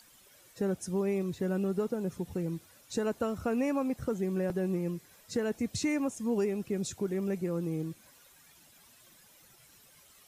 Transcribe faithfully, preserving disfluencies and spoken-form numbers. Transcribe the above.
של הצבועים, של הנודות הנפוחים, של התרחנים המתחזים לידנים, של הטיפשים הסבורים כי הם שקולים לגאונים.